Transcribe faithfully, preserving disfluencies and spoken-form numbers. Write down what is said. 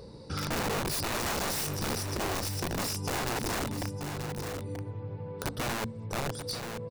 который также